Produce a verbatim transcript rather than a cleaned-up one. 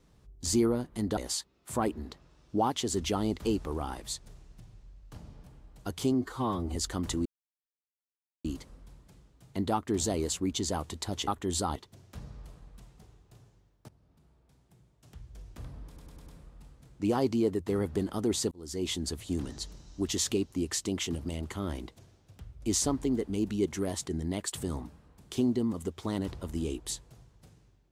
Zira and Darius, frightened, watch as a giant ape arrives. A King Kong has come to eat, and Doctor Zaius reaches out to touch Doctor Zait. The idea that there have been other civilizations of humans, which escaped the extinction of mankind, is something that may be addressed in the next film, Kingdom of the Planet of the Apes.